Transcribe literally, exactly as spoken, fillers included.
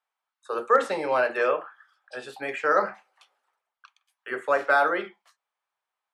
So the first thing you want to do is just make sure that your flight battery